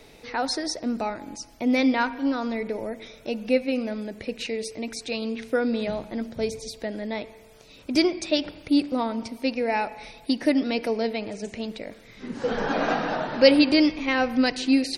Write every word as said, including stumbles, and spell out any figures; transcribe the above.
houses and barns, and then knocking on their door and giving them the pictures in exchange for a meal and a place to spend the night. It didn't take Pete long to figure out he couldn't make a living as a painter. But he didn't have much use